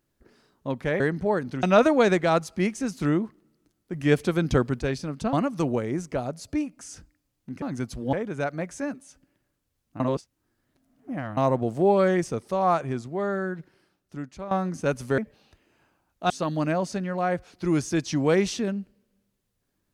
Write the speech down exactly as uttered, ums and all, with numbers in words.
Okay, very important. Another way that God speaks is through the gift of interpretation of tongues. One of the ways God speaks in tongues. It's one way. Does that make sense? I don't know. Yeah, an audible voice, a thought, His word, through tongues. That's very. Uh, someone else in your life, through a situation.